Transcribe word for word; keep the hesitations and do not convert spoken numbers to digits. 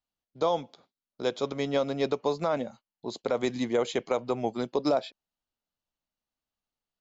Dąb, lecz odmieniony nie do poznania — usprawiedliwiał się prawdomówny Podlasiak.